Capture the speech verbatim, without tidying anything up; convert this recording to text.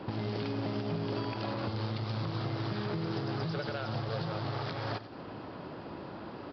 こちらからお願いします。